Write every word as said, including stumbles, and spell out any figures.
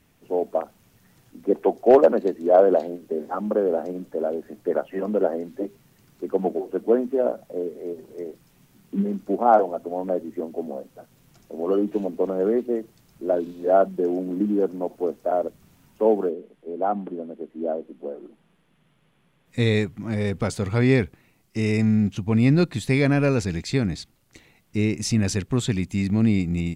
sopa, que tocó la necesidad de la gente, el hambre de la gente, la desesperación de la gente, que como consecuencia eh, eh, eh, me empujaron a tomar una decisión como esta. Como lo he dicho montones de veces, la dignidad de un líder no puede estar sobre el hambre y la necesidad de su pueblo. Eh, eh, Pastor Javier, eh, suponiendo que usted ganara las elecciones, eh, sin hacer proselitismo ni, ni,